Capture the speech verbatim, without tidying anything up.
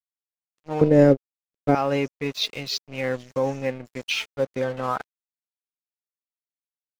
Mona Valley Beach is near Bogan Beach, but they are not.